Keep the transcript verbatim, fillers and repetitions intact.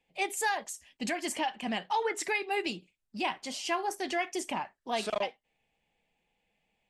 It sucks. The director's cut come out. Oh, it's a great movie. Yeah, just show us the director's cut. Like, so, I,